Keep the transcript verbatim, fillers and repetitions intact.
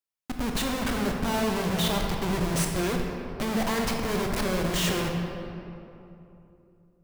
returning from the pile where the shaft of the living stayed, and the antiquated tale was shown.